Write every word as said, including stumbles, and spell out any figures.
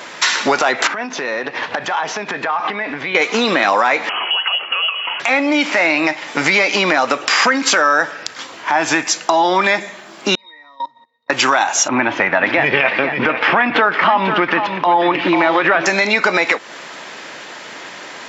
was I printed, a do- I sent a document via email, right? Anything via email. The printer has its own email address. I'm going to say that again. Yeah. The printer comes with its own email address, and then you can make it